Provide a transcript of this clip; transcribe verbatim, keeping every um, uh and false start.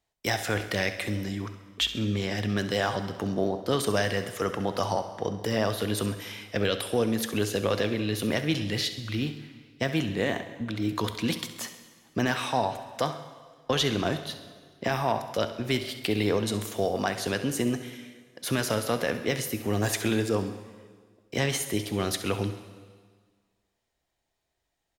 Jeg følte jeg kunne gjort mer med det jeg hadde, på en måte, og så var jeg redd for å på en måte ha på det, og så liksom, jeg ville at håret mitt skulle se bra ut, jeg ville liksom, jeg ville bli, jeg ville bli godt likt, men jeg hatet å skille meg ut. Jeg hatet virkelig å liksom få oppmerksomheten, siden, som jeg sa i stad, jeg, jeg visste ikke hvordan jeg skulle liksom, jeg visste ikke hvordan jeg skulle håndtere